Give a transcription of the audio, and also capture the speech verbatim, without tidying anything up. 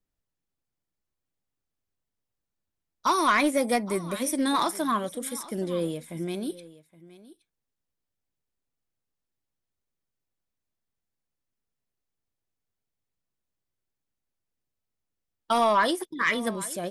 اه عايزه اجدد بحيث ان انا اصلا على طول في اسكندريه، فاهماني؟ اه عايزه عايزه بصي،